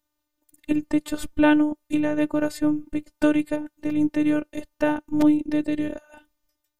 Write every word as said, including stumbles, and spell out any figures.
El techo es plano y la decoración pictórica del interior está muy deteriorada.